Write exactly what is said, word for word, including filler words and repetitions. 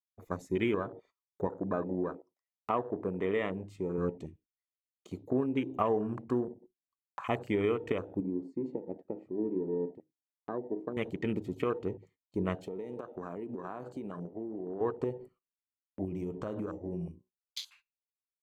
hufasiriwa kwa kubagua au kupendelea nchi yoyote, kikundi au mtu haki yoyote ya kujihusisha katika shughuli yoyote au kufanya kitendo chochote kinacholenga kuharibu haki na uhuru wowote uliotajwa humu.